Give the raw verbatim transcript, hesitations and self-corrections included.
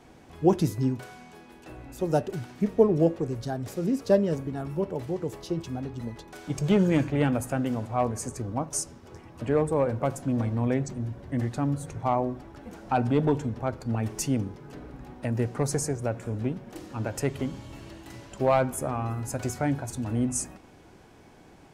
what is new, so that people walk with the journey. So this journey has been a lot of, lot of change management. It gives me a clear understanding of how the system works. It also impacts me my knowledge in, in returns to how I'll be able to impact my team and the processes that will be undertaking towards uh, satisfying customer needs